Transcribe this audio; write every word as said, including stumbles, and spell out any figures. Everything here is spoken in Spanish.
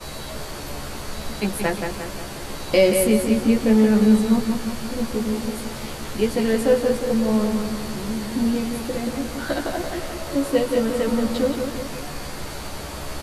Exacto. Eh, sí, sí, sí, también lo mismo. Y ese beso es como muy extremo. No sé, se me hace mucho.